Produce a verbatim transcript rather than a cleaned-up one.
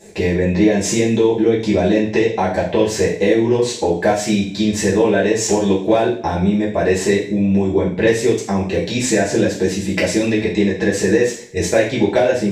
que vendrían siendo lo equivalente a catorce euros o casi quince dólares, por lo cual a mí me parece un muy buen precio, aunque aquí se hace la especificación de que tiene tres C Ds, está equivocada.